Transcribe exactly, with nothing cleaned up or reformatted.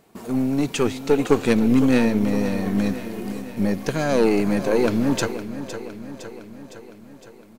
Un hecho histórico que a mí me, me, me, me trae, me traía muchas